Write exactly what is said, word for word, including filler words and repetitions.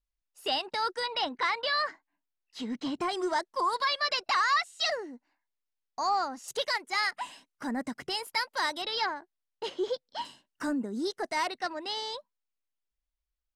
戦闘訓練完了。休憩タイムは勾配までダッシュ。おう、指揮官ちゃん、この得点スタンプあげるよ。今度いいことあるかもね。